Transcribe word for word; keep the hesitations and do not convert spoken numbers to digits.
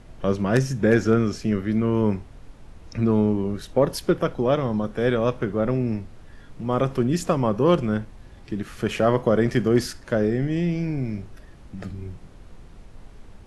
faz mais de dez anos, assim, eu vi no, no Esporte Espetacular uma matéria lá, pegaram um, um maratonista amador, né, que ele fechava quarenta e dois quilômetros em